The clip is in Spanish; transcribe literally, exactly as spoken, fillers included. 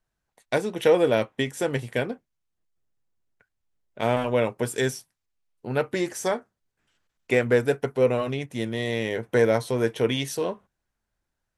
¿Has escuchado de la pizza mexicana? Ah, bueno, pues es una pizza que en vez de pepperoni tiene pedazo de chorizo